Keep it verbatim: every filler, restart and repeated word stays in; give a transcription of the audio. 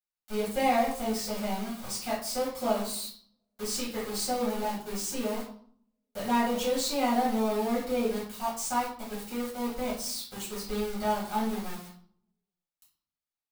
The affair, thanks to him, was kept so close, the secret was so relentlessly sealed, that neither Josiana nor Lord David caught sight of the fearful abyss which was being dug under them.